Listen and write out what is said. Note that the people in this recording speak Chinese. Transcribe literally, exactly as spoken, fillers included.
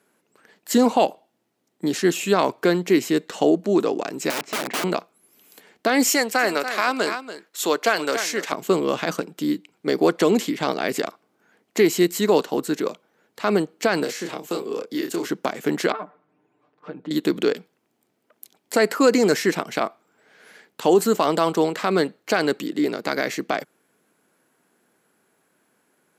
今后你是需要跟这些头部的玩家竞争的。当然现在呢，他们所占的市场份额还很低。美国整体上来讲，这些机构投资者他们占的市场份额也就是百分之二，很低，对不对？在特定的市场上，投资房当中，他们占的比例呢，大概是百。